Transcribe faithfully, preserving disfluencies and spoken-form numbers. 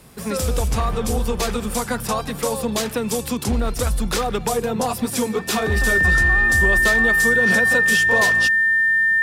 Nicht mit auf Tadellose, weil du, du verkackst hart die Flows und meinst dann so zu tun, als wärst du gerade bei der Mars-Mission beteiligt, Alter. Du hast ein Jahr für dein Headset gespart.